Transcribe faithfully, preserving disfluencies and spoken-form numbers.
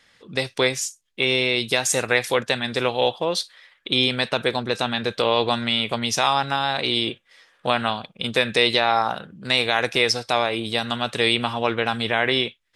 Después eh, ya cerré fuertemente los ojos y me tapé completamente todo con mi, con mi sábana y bueno, intenté ya negar que eso estaba ahí, ya no me atreví más a volver a mirar